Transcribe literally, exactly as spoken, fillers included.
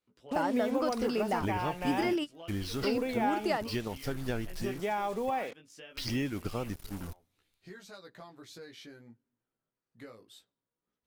Les grains et les œufs viennent en familiarité piler le grain des poules. Here's how the conversation goes.